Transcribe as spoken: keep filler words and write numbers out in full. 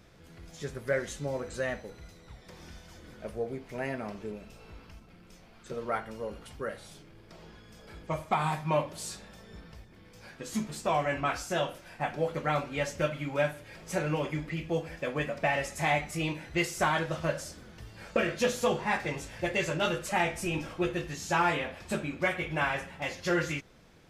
It's just a very small example of what we plan on doing to the Rock and Roll Express. For five months, the superstar and myself have walked around the S W F telling all you people that we're the baddest tag team this side of the Hudson. But it just so happens that there's another tag team with the desire to be recognized as Jersey's